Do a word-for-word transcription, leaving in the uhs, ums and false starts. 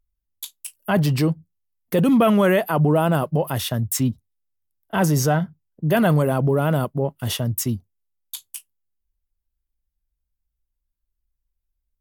Ajụjụ: Kedu mba nwere agbụrụ a na-akpọ Ashanti? Azịza: Ghana nwere agbụrụ a na-akpọ Ashanti.